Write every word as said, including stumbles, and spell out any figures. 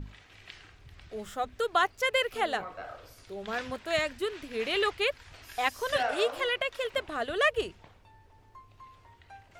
ওসব তো বাচ্চাদের খেলা। তোমার মতো একজন ধেড়ে লোকের এখনো এই খেলাটা খেলতে ভালো লাগে?